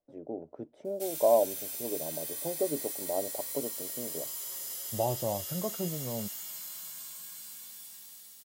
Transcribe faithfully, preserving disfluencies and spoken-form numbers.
가지고 그 친구가 엄청 기억에 남아. 내 성격이 조금 많이 바꿔졌던 친구야. 맞아. 생각해보면